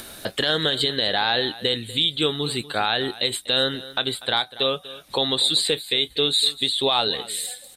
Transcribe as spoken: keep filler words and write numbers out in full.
La trama general del vídeo musical es tan abstracto como sus efectos visuales.